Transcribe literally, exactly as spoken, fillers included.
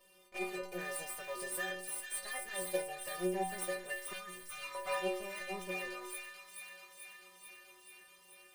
Irresistible desserts. Start by saving thirty-three percent with Klein Body Care and Candles.